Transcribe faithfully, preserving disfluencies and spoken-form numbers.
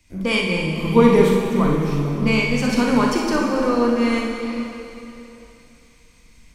네네. 그거에 대해서 좀 알려주시면. 네, 그래서 저는 원칙적으로는